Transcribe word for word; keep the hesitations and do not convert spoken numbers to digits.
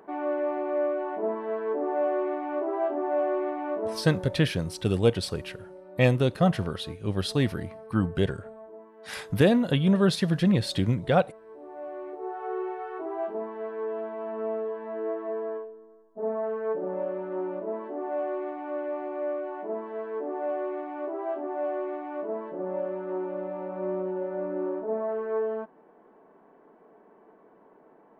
sent petitions to the legislature, and the controversy over slavery grew bitter. Then a University of Virginia student got